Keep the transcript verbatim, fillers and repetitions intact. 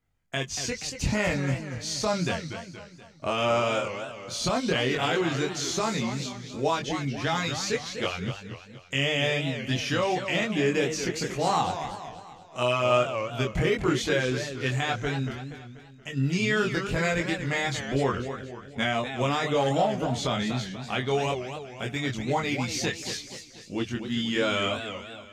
at six ten Sunday. Uh, Sunday, I was at Sonny's watching Johnny Six Gun, and the show ended at six o'clock. Uh, the paper says it happened near the Connecticut-Mass border. Now, when I go home from Sonny's, I go up, I think it's one eighty-six, which would be... Uh,